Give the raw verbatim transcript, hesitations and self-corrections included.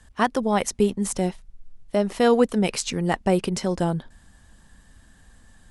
Add the whites beaten stiff, then fill with the mixture and let bake until done.